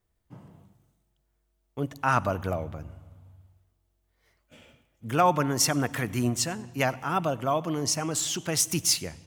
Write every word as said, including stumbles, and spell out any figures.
und Aberglauben. Glauben înseamnă credință, iar Aberglauben înseamnă superstiție.